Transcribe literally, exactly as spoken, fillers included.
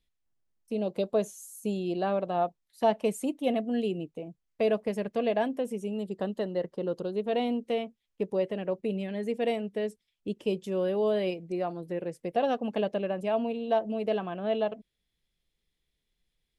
sino que pues sí, la verdad, o sea, que sí tiene un límite, pero que ser tolerante sí significa entender que el otro es diferente, que puede tener opiniones diferentes y que yo debo de, digamos, de respetar, o sea, como que la tolerancia va muy, la, muy de la mano de la